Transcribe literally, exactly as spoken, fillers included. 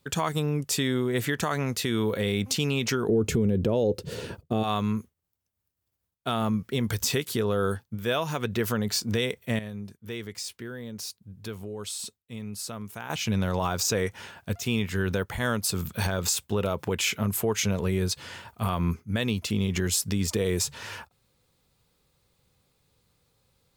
you're talking to if you're talking to a teenager or to an adult, um, um, in particular, they'll have a different ex- they and they've experienced divorce in some fashion in their lives. Say a teenager, their parents have, have split up, which unfortunately is um, many teenagers these days.